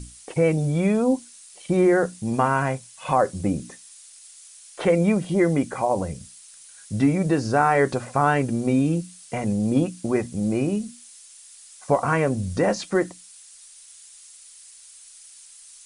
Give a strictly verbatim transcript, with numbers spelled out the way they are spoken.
Can you hear my heartbeat? Can you hear me calling? Do you desire to find me and meet with me? For I am desperate